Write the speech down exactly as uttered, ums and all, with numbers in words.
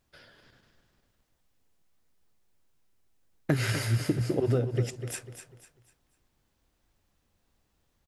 O da gitti.